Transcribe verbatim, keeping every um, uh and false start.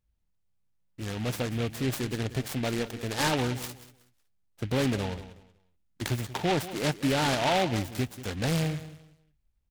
You know, much like Melchizedek, they're going to pick somebody up within hours to blame it on. Because, of course, the F B I always gets their man.